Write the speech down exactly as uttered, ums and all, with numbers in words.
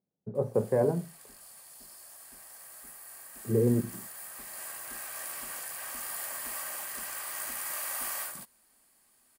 اتأثر فعلا، لأن